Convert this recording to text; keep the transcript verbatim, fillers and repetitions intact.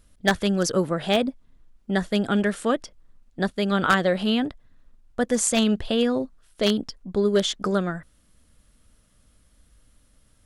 Nothing was overhead, nothing underfoot, nothing on either hand, but the same pale, faint, bluish glimmer.